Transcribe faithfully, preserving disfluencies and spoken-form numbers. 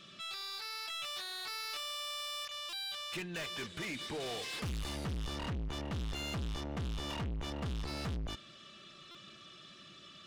Connecting people.